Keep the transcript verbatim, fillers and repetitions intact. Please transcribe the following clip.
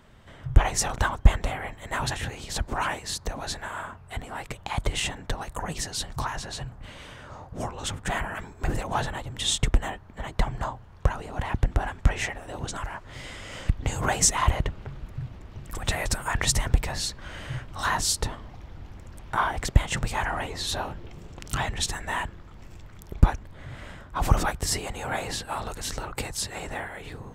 But I settled down with Pandaren, and I was actually surprised there wasn't uh, any like addition to like races and classes and Warlords of Draenor. I mean, maybe there wasn't. I'm just stupid at it, and I don't know probably what happened. But I'm pretty sure that there was not a new race added, which I don't understand because last uh, expansion we got a race, so I understand that. But I would have liked to see a new race. Oh, look, it's little kids. Hey there, are you